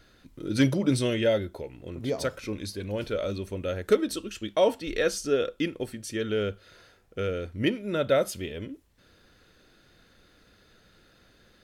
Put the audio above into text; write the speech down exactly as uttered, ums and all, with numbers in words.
sind gut ins neue Jahr gekommen. Und wir zack, auch. Schon ist der neunte. Also von daher können wir zurückspringen auf die erste inoffizielle äh, Mindener Darts-W M.